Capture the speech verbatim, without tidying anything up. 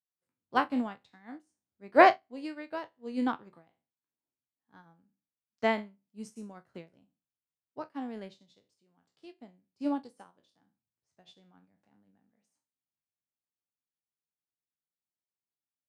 black and white terms, regret, will you regret, will you not regret? Um, then you see more clearly. What kind of relationships do you want to keep, and do you want to salvage them, especially among your family members?